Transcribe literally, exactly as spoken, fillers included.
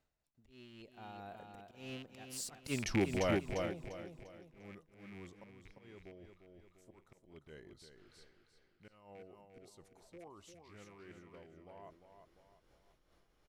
the uh, the game got sucked into a black black black black and was unplayable for a couple of days. Now, this of course generated a lot